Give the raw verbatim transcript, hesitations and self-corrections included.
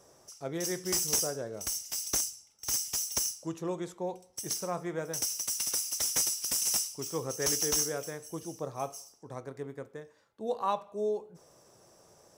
अब ये रिपीट होता जाएगा। कुछ लोग इसको इस तरह भी बजाते हैं, कुछ लोग हथेली पे भी बजाते हैं, कुछ ऊपर हाथ उठा करके भी करते हैं। तो वो आपको